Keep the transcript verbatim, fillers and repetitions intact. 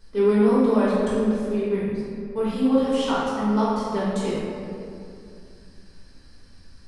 There were no doors between the three rooms, or he would have shut and locked them too.